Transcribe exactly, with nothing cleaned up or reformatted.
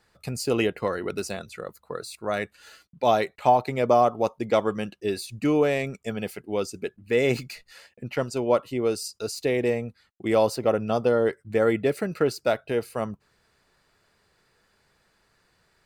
conciliatory with his answer, of course, right? By talking about what the government is doing, even if it was a bit vague in terms of what he was uh, stating. We also got another very different perspective from